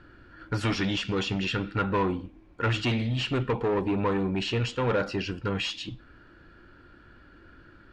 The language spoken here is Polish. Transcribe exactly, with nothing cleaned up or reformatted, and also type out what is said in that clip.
Zużyliśmy osiemdziesiąt naboi. Rozdzieliliśmy po połowie moją miesięczną rację żywności.